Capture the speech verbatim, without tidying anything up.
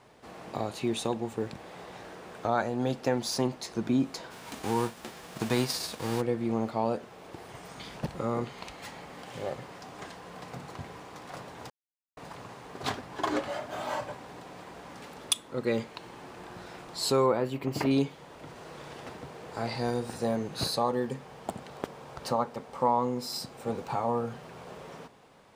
uh, to your subwoofer uh, and make them sync to the beat or the bass or whatever you want to call it. Um, yeah. Okay, so as you can see, I have them soldered to like the prongs for the power